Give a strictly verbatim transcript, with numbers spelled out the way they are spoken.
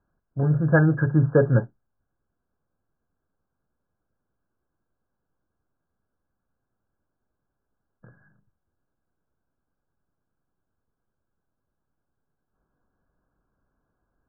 Bunun için kendini kötü hissetme.